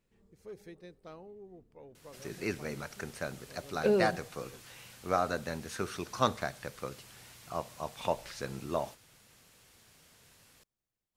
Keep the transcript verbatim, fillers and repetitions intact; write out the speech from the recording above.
It is very much concerned with applying uh. that approach rather than the social contract approach of, of Hobbes and Locke.